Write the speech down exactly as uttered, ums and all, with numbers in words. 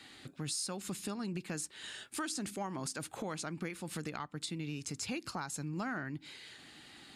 We're so fulfilling because first and foremost, of course, I'm grateful for the opportunity to take class and learn.